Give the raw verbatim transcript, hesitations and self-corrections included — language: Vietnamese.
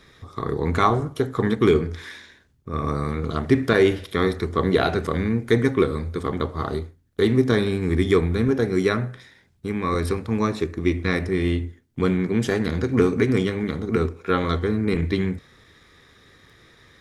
Rồi quảng cáo chắc không chất lượng, ờ, làm tiếp tay cho thực phẩm giả, thực phẩm kém chất lượng, thực phẩm độc hại đến với tay người tiêu dùng, đến với tay người dân. Nhưng mà xong thông qua sự việc này thì mình cũng sẽ nhận thức được, đến người dân cũng nhận thức được rằng là cái niềm tin